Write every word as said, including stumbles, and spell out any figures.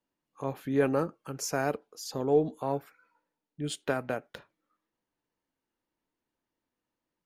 of Vienna and Tsar Salom of Neustadt.